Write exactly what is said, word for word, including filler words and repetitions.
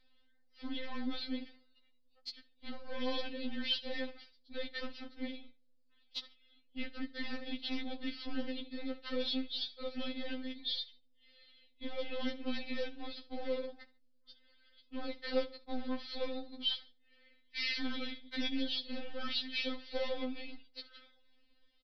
And you must make you all understand they comfort me. You prepare a table before me in the presence of my enemies. You anoint my head with oil. My cup overflows. Surely goodness and mercy shall follow me